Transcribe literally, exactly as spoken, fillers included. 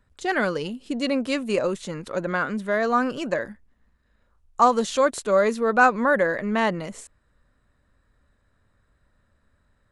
Generally, he didn't give the oceans or the mountains very long either. All the short stories were about murder and madness.